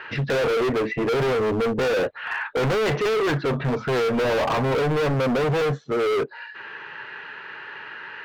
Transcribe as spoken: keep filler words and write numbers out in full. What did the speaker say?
십자가를 의듯이 어려움이 있는데, 은행에 제일을 좀 평소에 뭐 아무 의미 없는 넌센스